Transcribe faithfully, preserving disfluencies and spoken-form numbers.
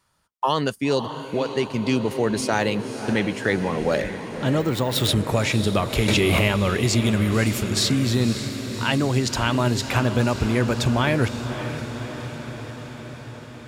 on the field what they can do before deciding to maybe trade one away. I know there's also some questions about K J Hamler. Is he going to be ready for the season? I know his timeline has kind of been up in the air, but to my understanding,